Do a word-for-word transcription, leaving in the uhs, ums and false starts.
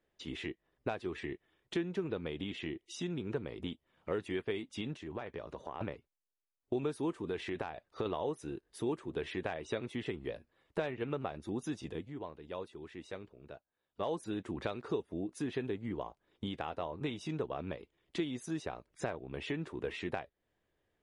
启示，那就是真正的美丽是心灵的美丽，而绝非仅指外表的华美。我们所处的时代和老子所处的时代相去甚远，但人们满足自己的欲望的要求是相同的。老子主张克服自身的欲望，以达到内心的完美，这一思想在我们身处的时代